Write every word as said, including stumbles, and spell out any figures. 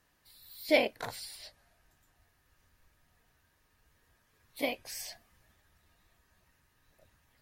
six, six.